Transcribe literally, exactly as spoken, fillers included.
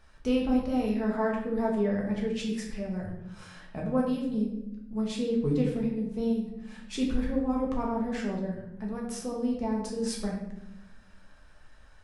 Day by day her heart grew heavier and her cheeks paler, and one evening, when she had waited for him in vain, she put her water pot on her shoulder and went slowly down to the spring.